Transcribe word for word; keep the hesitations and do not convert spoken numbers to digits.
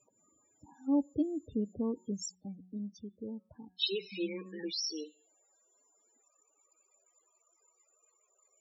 Helping people is an integral part. Chi film Lucy.